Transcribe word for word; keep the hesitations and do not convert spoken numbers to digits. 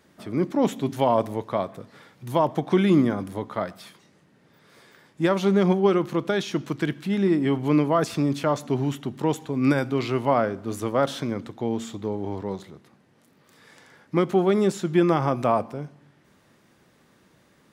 Не просто два адвоката, два покоління адвокатів. Я вже не говорю про те, що потерпілі і обвинувачені часто густо просто не доживають до завершення такого судового розгляду. Ми повинні собі нагадати,